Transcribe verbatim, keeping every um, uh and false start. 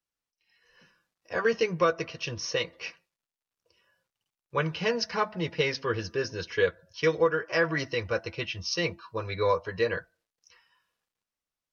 Everything but the kitchen sink. When Ken's company pays for his business trip, he'll order everything but the kitchen sink when we go out for dinner.